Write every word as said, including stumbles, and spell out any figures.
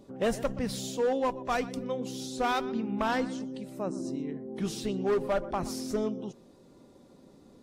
Esta pessoa, Pai, que não sabe mais o que fazer, que o Senhor vai passando